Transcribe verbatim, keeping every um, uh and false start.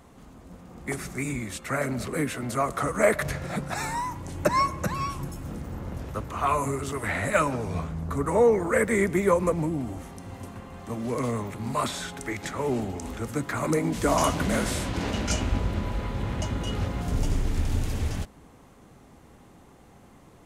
If these translations are correct, the powers of hell could already be on the move. The world must be told of the coming darkness.